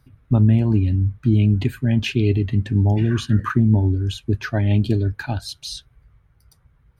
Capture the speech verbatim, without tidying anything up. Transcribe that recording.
Mammalian, being differentiated into molars and premolars with triangular cusps.